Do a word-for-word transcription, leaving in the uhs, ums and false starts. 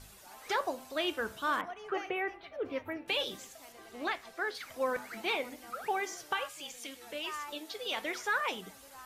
Double flavor pot could bear two different base. Let's first pour, then pour spicy soup base into the other side.